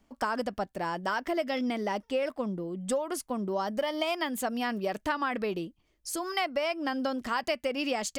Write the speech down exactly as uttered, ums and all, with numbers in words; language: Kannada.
ಕಾಗದಪತ್ರ, ದಾಖಲೆಗಳ್ನೆಲ್ಲ ಕೇಳ್ಕೊಂಡು, ಜೋಡುಸ್ಕೊಂಡು ಅದ್ರಲ್ಲೇ ನನ್ ಸಮಯನ್ ವ್ಯರ್ಥ ಮಾಡ್ಬೇಡಿ. ಸುಮ್ನೆ ಬೇಗ್ ನಂದೊಂದ್ ಖಾತೆ ತೆರೀರಿ ಅಷ್ಟೇ.